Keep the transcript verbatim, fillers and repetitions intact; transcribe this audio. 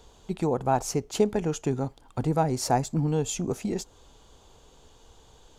Det gjort var et sæt cembalo-stykker, og det var i seksten syvogfirs.